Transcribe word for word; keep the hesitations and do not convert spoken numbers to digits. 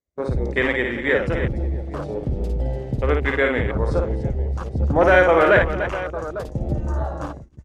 केही न केही बिग्रिहाल्छ सबै प्रिपेयर नै हुनुपर्छ मजा आयो तपाईहरुलाई